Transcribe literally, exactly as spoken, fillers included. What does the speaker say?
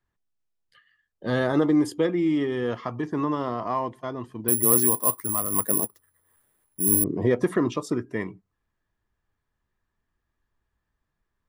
آه، انا بالنسبه لي آه، حبيت ان انا اقعد فعلا في بدايه جوازي واتاقلم على المكان اكتر. م، هي بتفرق من شخص للتاني.